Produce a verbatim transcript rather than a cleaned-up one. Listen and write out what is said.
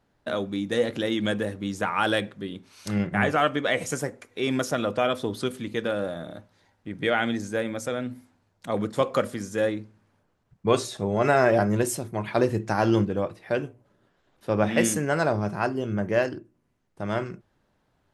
او بيضايقك لاي مدى، بيزعلك بي... يعني عايز امم اعرف بيبقى احساسك ايه مثلا، لو تعرف توصف لي كده بيبقى عامل ازاي مثلا، او بتفكر فيه ازاي؟ بص، هو انا يعني لسه في مرحله التعلم دلوقتي، حلو. فبحس ان امم. انا لو هتعلم مجال، تمام،